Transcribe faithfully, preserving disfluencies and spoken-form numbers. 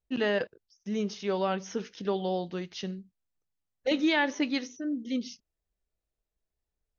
bile linç yiyorlar sırf kilolu olduğu için. Ne giyerse girsin linç.